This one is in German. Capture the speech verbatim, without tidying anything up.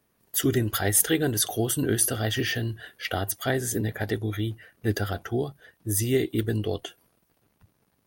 Zu den Preisträgern des Großen Österreichischen Staatspreises in der Kategorie Literatur siehe ebendort.